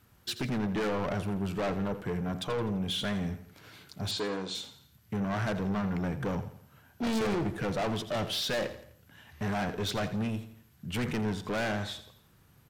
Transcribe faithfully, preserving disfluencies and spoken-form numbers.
speaking to Daryl as we was driving up here, and I told him this saying. I says, you know, I had to learn to let go. I mm. said, because I was upset, and I, it's like me drinking this glass